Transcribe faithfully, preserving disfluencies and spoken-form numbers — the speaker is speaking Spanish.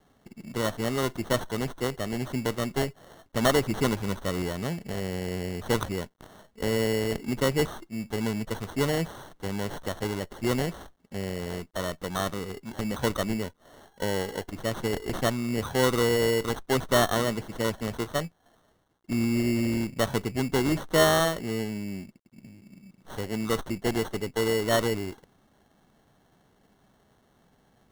relacionándolo quizás con esto, también es importante tomar decisiones en nuestra vida, ¿no? Eh, Sergio, eh, muchas veces tenemos muchas opciones, tenemos que hacer elecciones eh, para tomar el mejor camino, o, o quizás eh, esa mejor eh, respuesta a unas decisiones que nos surjan. Y bajo tu punto de vista, eh, según los criterios que te puede dar el,